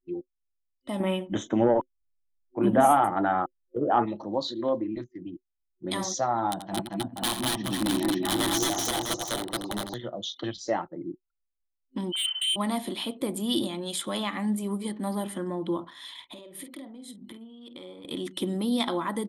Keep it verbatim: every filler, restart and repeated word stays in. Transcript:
تمام. باستمرار. كل ده بس. على على الميكروباص اللي هو بيلف بيه من اه. الساعة تمانية اتناشر بالليل، يعني الساعة خمستاشر أو ستاشر ساعة تقريبا. مم. وانا في الحتة دي يعني شوية عندي وجهة نظر في الموضوع. هي الفكرة مش بالكمية او عدد